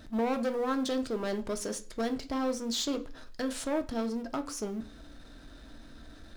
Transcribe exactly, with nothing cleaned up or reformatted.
More than one gentleman possessed twenty thousand sheep and four thousand oxen.